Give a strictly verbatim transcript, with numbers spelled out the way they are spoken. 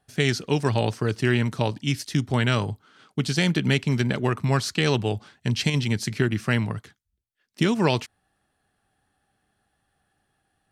phase overhaul for Ethereum called E T H two point oh, which is aimed at making the network more scalable and changing its security framework. The overall